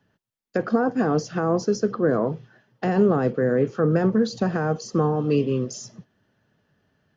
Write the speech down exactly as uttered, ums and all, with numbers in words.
The clubhouse houses a grill and library for members to have small meetings.